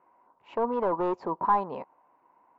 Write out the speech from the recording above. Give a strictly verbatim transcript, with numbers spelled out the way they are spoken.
Show me the way to Pioneer.